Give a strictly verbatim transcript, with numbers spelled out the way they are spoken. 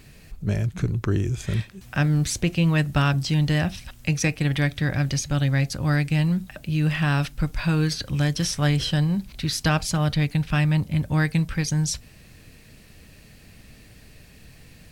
man couldn't breathe. And I'm speaking with Bob Joondaff, Executive Director of Disability Rights Oregon. You have proposed legislation to stop solitary confinement in Oregon prisons.